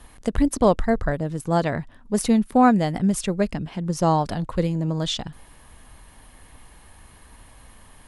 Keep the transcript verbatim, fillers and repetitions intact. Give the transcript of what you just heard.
The principal purport of his letter was to inform them that Mister Wickham had resolved on quitting the militia.